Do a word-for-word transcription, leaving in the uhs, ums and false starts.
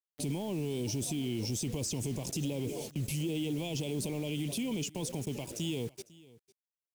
Je, je sais, je sais pas si on fait partie de la, du plus vieil élevage à aller au salon de l'agriculture, mais je pense qu'on fait partie... Euh,